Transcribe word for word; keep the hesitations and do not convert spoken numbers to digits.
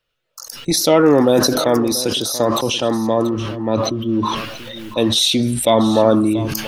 He starred in romantic comedies such as "Santosham Manmathuru" and "Shivamani".